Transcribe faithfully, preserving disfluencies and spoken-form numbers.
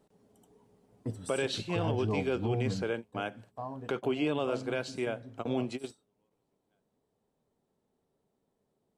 Pareixia la botiga d'un ésser animat que acollia la desgràcia amb un gest.